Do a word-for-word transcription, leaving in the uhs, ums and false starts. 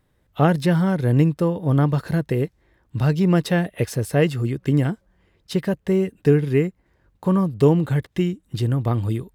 ᱟᱨ ᱡᱟᱦᱟᱸ ᱨᱟᱱᱤᱝ ᱛᱚ ᱚᱱᱟ ᱵᱟᱠᱷᱨᱟᱛᱮ ᱵᱷᱟᱹᱜᱤ ᱢᱟᱪᱷᱟ ᱮᱠᱥᱟᱨᱥᱟᱭᱤᱡ ᱦᱩᱭᱩᱜ ᱛᱤᱧᱟᱹ ᱪᱮᱠᱟᱛᱮ ᱫᱟᱹᱲ ᱨᱮ ᱠᱳᱱᱳ ᱫᱚᱢ ᱜᱷᱟᱹᱴᱛᱤ ᱡᱮᱱᱚ ᱵᱟᱝ ᱦᱩᱭᱩᱜ᱾